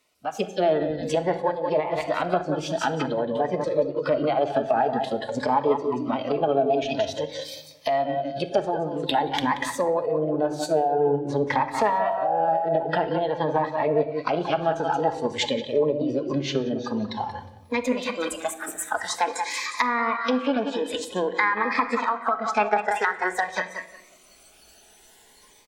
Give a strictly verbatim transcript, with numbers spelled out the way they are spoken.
Was jetzt, äh, Sie haben ja vorhin in Ihrer ersten Antwort so ein bisschen angedeutet, was jetzt über die Ukraine alles verbreitet wird, also gerade jetzt, wir reden über Menschenrechte, ähm, gibt es so einen kleinen Knacks, so, in das, äh, so einen Kratzer äh, in der Ukraine, dass man sagt, eigentlich, eigentlich haben wir uns das anders vorgestellt, ohne diese unschönen Kommentare? Natürlich hat man sich das anders vorgestellt, äh, in vielen Hinsichten. Äh, man hat sich auch vorgestellt, dass das Land als solches